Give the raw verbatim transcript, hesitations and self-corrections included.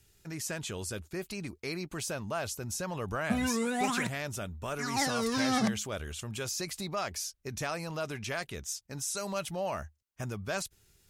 And Essentials at fifty to eighty percent less than similar brands. Get your hands on buttery soft cashmere sweaters from just sixty bucks, Italian leather jackets, and so much more. And the best...